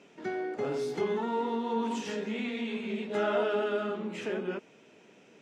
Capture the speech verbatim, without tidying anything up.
از دور شنیدم که